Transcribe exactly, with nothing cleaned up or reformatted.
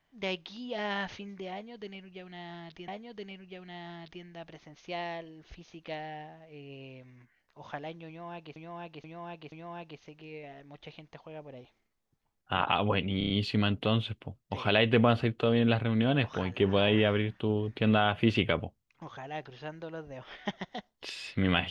de aquí a fin de año tener ya una tienda, año tener ya una tienda presencial, física, eh, ojalá en Ñuñoa, que Ñuñoa, que Ñuñoa, que Ñuñoa, que sé que eh, mucha gente juega por ahí. Ah, buenísima entonces, pues. Sí, Ojalá y te puedan salir todo bien las reuniones, pues, y que ojalá, puedas ir a abrir tu tienda física, pues. ojalá, cruzando los dedos. Me imagino.